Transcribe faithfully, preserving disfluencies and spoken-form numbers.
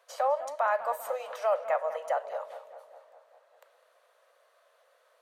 Llond bag o ffrwydron gafodd ei danio.